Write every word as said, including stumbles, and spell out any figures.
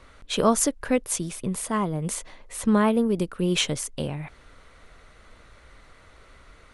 She also curtsies in silence, smiling with a gracious air.